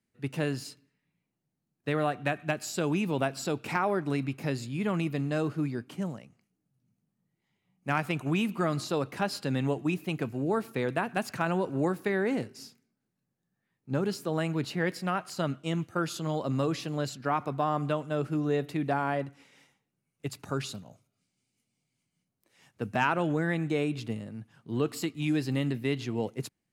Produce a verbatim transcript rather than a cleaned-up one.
because they were like, that, that's so evil, that's so cowardly because you don't even know who you're killing. Now, I think we've grown so accustomed in what we think of warfare, that, that's kind of what warfare is. Notice the language here. It's not some impersonal, emotionless, drop a bomb, don't know who lived, who died. It's personal. The battle we're engaged in looks at you as an individual. It's